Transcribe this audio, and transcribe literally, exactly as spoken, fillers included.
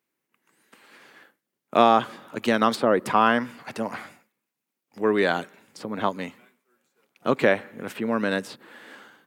Uh, again, I'm sorry, time. I don't, where are we at? Someone help me. Okay, got a few more minutes.